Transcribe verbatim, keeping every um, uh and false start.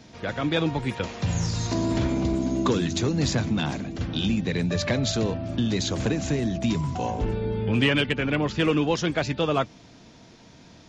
Que ha cambiado un poquito. Colchones Aznar, líder en descanso, les ofrece el tiempo. Un día en el que tendremos cielo nuboso en casi toda la